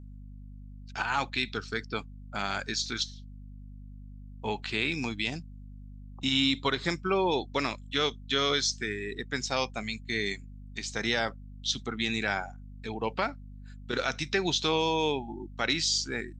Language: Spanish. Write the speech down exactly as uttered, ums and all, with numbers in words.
Ah, ok, perfecto. Ah, esto es, ok, muy bien. Y por ejemplo, bueno, yo, yo este, he pensado también que estaría súper bien ir a Europa, pero ¿a ti te gustó París? Eh,